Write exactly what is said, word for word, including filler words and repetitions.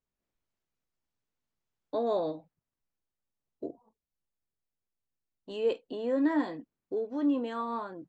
어, 오- 이, 이유는 오븐이면